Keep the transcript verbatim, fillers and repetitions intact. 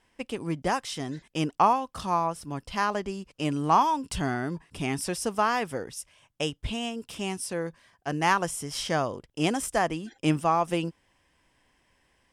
reduction in all-cause mortality in long-term cancer survivors, a pan-cancer analysis showed in a study involving